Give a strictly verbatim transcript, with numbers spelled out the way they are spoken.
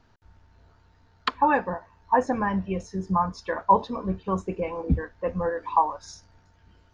However, Ozymandias' monster ultimately kills the gang leader that murdered Hollis.